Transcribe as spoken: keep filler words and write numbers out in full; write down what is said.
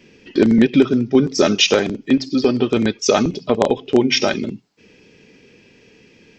Im Mittleren Buntsandstein, insbesondere mit Sand, aber auch Tonsteinen.